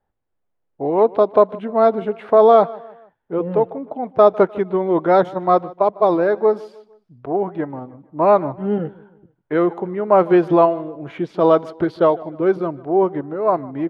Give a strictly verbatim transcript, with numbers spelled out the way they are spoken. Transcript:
Ô, tá top demais, deixa eu te falar. Eu tô Hum, com um contato aqui de um lugar chamado Papaléguas Burger, mano. Mano, hum. eu comi uma vez lá um, um X-salada especial com dois hambúrguer, meu amigo.